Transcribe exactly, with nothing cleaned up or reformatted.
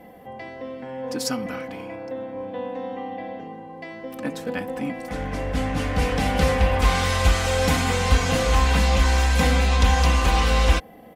to somebody. That's what I think.